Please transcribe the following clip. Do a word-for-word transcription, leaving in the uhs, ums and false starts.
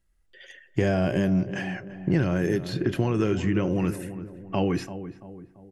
Yeah, and you know, it's it's one of those you don't want to th- always